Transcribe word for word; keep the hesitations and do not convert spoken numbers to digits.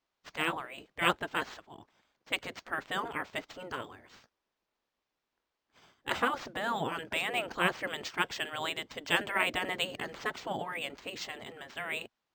gallery throughout the festival. Tickets per film are fifteen dollars. A House bill on banning classroom instruction related to gender identity and sexual orientation in Missouri